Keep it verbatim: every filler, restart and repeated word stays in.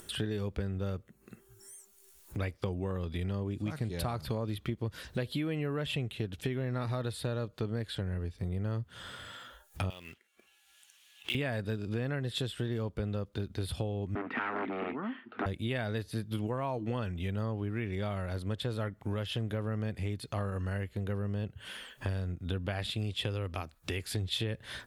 It's really opened up like the world, you know. We Fuck we can yeah. talk to all these people, like you and your Russian kid, figuring out how to set up the mixer and everything, you know. Um, yeah, the the internet's just really opened up the, this whole mentality. Like, yeah, this, we're all one, you know. We really are. As much as our Russian government hates our American government, and they're bashing each other about dicks and shit,